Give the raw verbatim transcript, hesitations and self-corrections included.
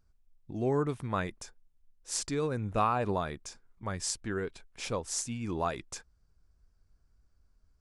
Lord of might, still in thy light my spirit shall see light.